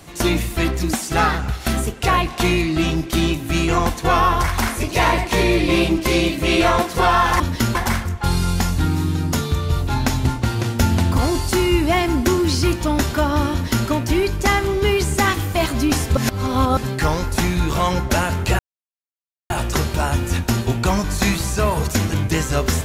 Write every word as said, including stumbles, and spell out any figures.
Tu fais tout cela, c'est Calculine qui vit en toi. C'est Calculine qui vit en toi. Quand tu aimes bouger ton corps, quand tu t'amuses à faire du sport, quand tu rampes à quatre pattes, ou quand tu sautes des obstacles.